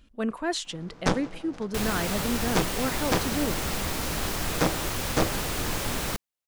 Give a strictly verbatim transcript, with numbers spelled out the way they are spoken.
When questioned, every pupil denied having done or helped to do it.